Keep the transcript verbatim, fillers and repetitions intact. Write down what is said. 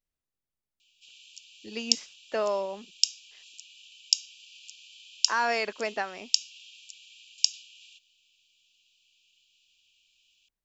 Listo. A ver, cuéntame.